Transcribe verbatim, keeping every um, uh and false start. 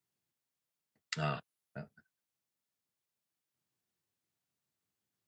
Ah, ja.